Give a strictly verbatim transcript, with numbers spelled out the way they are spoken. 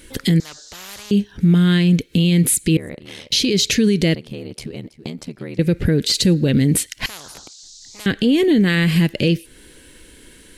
in the body, mind, and spirit. She is truly dedicated to an integrative approach to women's health. Now, Ann and I have a